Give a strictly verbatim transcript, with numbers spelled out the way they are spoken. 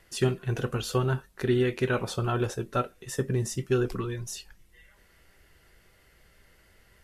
entre personas, creía que era razonable aceptar ese principio de prudencia.